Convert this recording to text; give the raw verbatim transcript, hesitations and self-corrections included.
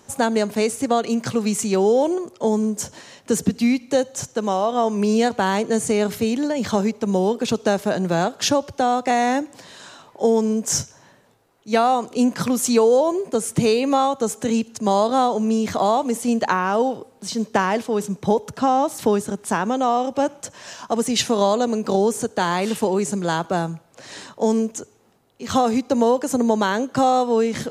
Nämlich am Festival Inkluvision. Und das bedeutet der Mara und mir beiden sehr viel. Ich habe heute Morgen schon einen Workshop da geben. Und ja, Inklusion, das Thema, das treibt Mara und mich an. Wir sind auch, das ist ein Teil von unserem Podcast, von unserer Zusammenarbeit, aber es ist vor allem ein grosser Teil von unserem Leben. Und ich hatte heute Morgen so einen Moment gehabt, wo ich